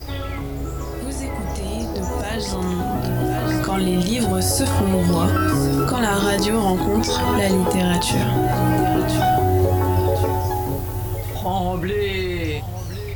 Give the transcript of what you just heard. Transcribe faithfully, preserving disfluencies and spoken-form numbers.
Vous écoutez de page en monde, quand les livres se font voix, quand la radio rencontre la littérature. Tremblez!